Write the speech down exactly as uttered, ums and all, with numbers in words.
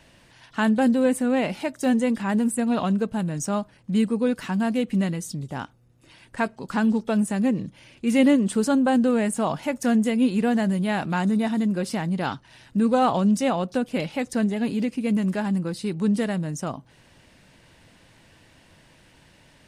한반도에서의 핵전쟁 가능성을 언급하면서 미국을 강하게 비난했습니다. 강 국방상은 이제는 조선반도에서 핵전쟁이 일어나느냐 마느냐 하는 것이 아니라 누가 언제 어떻게 핵전쟁을 일으키겠는가 하는 것이 문제라면서